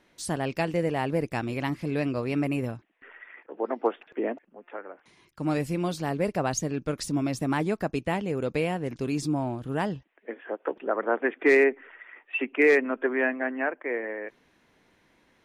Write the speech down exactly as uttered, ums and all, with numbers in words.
Al alcalde de La Alberca, Miguel Ángel Luengo, bienvenido. Bueno, pues bien, muchas gracias. Como decimos, La Alberca va a ser el próximo mes de mayo capital europea del turismo rural. Exacto. La verdad es que sí que no te voy a engañar que